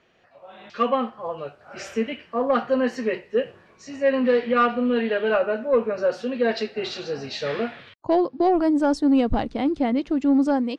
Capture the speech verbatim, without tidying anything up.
Kaban almak istedik. Allah da nasip etti. Sizlerin de yardımlarıyla beraber bu organizasyonu gerçekleştireceğiz inşallah. Kol bu organizasyonu yaparken kendi çocuğumuza ne